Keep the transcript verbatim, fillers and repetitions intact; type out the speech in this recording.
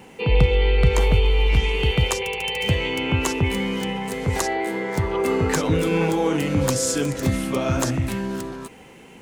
Come the morning, we simplify.